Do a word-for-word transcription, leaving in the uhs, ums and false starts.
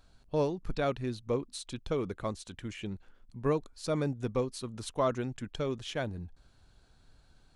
Hull put out his boats to tow the Constitution. Broke summoned the boats of the squadron to tow the Shannon.